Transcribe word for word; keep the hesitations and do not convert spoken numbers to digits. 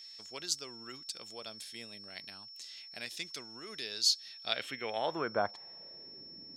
of what is the root of what I'm feeling right now. And I think the root is, uh, if we go all the way back to